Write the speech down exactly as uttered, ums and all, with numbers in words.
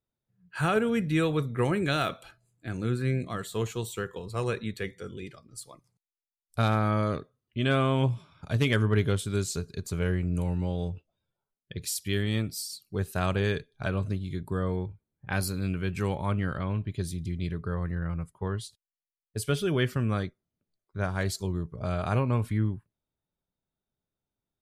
How do we deal with growing up and losing our social circles? I'll let you take the lead on this one. Uh, you know, I think everybody goes through this. It's a very normal experience. Without it, I don't think you could grow as an individual on your own, because you do need to grow on your own, of course, especially away from like that high school group. Uh, I don't know if you